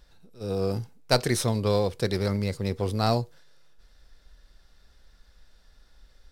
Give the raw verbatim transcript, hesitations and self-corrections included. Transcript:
Tatry som do vtedy veľmi ako nepoznal.